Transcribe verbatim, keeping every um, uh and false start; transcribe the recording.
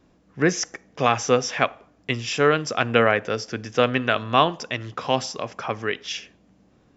risk classes help insurance underwriters to determine the amount and cost of coverage